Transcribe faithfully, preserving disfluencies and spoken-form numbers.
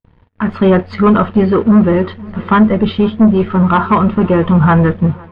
Als Reaktion auf diese Umwelt erfand er Geschichten, die von Rache und Vergeltung handelten.